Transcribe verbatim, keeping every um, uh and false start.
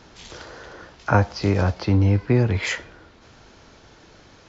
А ты, а ты не веришь?